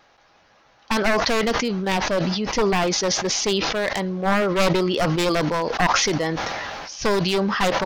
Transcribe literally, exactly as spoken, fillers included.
An alternative method utilizes the safer and more readily available oxidant, sodium hypochlorite.